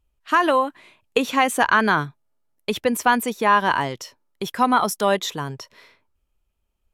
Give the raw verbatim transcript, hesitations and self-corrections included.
Hallo, ich heiße Anna. Ich bin zwanzig Jahre alt. Ich komme aus Deutschland.